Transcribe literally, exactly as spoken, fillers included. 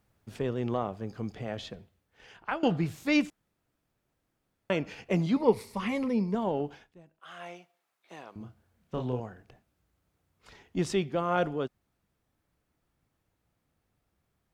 unfailing love and compassion. I will be faithful, and you will finally know that I am the Lord. You see, God was